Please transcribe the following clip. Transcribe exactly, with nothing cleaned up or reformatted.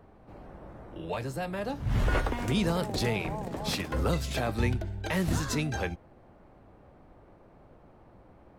Why does that matter? Meet Aunt Jane. She loves traveling and visiting her